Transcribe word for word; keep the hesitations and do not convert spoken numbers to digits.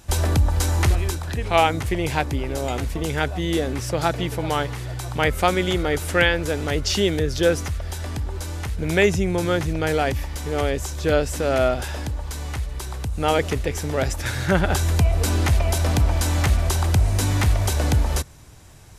Oh, I'm feeling happy, you know, I'm feeling happy and so happy for my, my family, my friends and my team. It's just an amazing moment in my life. You know, it's just, uh, now I can take some rest.